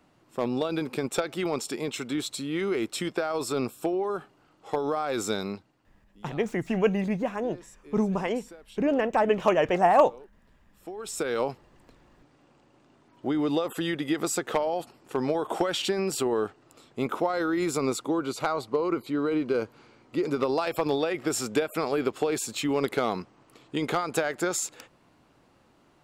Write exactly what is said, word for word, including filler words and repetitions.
from London, Kentucky wants to introduce to you a two thousand four Horizon. อ่านหนังสือพิมพ์วันนี้หรือยังรู้ไหมเรื่องนั้นกลายเป็นข่าวใหญ่ไปแล้ว For sale. We would love for you to give us a call for more questions or inquiries on this gorgeous houseboat. If you're ready to get into the life on the lake, this is definitely the place that you want to come. You can contact us